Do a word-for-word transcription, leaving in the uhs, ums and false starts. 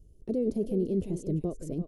I don't take any interest in boxing.